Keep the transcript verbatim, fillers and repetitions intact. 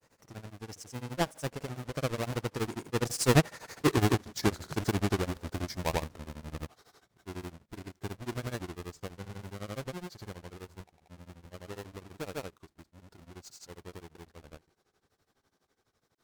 manifestazioni di razza che hanno votato la maggior parte delle persone e cerca di contribuire dal cinquanta per il problema medio dove sta avvenendo la roba si chiama una roba ecco mentre dire se serve per il